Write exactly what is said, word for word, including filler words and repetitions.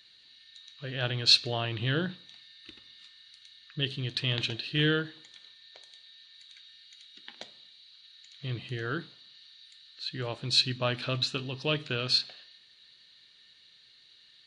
by adding a spline here, making a tangent here and here. So you often see bike hubs that look like this.